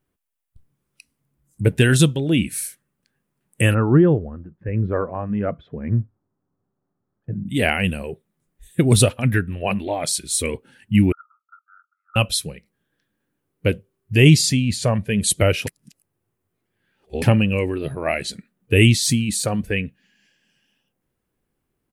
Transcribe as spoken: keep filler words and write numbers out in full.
But there's a belief, and a real one, that things are on the upswing. And yeah, I know it was one hundred one losses, so you would upswing. But they see something special coming over the horizon. They see something